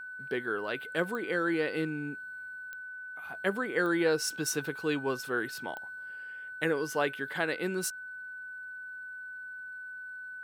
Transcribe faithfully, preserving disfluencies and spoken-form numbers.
bigger. Like, every area in... Uh, every area specifically was very small. And it was like, you're kind of in this...